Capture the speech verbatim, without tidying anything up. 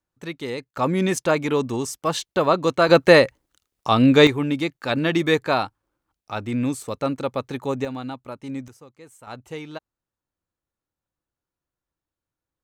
ಪತ್ರಿಕೆ ಕಮ್ಯುನಿಸ್ಟ್ ಆಗಿರೋದು ಸ್ಪಷ್ಟವಾಗ್ ಗೊತ್ತಾಗತ್ತೆ. ಅಂಗೈಹುಣ್ಣಿಗೆ ಕನ್ನಡಿ ಬೇಕಾ? ಅದಿನ್ನು ಸ್ವತಂತ್ರ ಪತ್ರಿಕೋದ್ಯಮನ ಪ್ರತಿನಿಧಿಸೋಕೆ ಸಾಧ್ಯ ಇಲ್ಲ.